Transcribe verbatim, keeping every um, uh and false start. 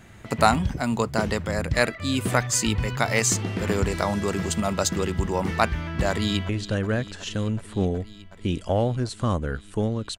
Petang, anggota D P R R I fraksi P K S periode tahun dua ribu sembilan belas dua ribu dua puluh empat dari He's direct shown full, he all his father full